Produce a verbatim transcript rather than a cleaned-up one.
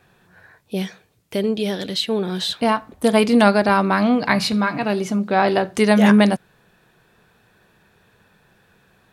ja, danne de her relationer også. Ja, det er rigtigt nok, og der er mange arrangementer, der ligesom gør, eller det der med, ja. man er